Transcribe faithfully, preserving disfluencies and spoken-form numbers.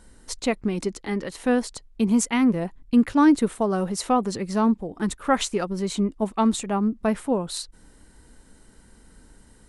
checkmated and at first, in his anger, inclined to follow his father's example and crush the opposition of Amsterdam by force.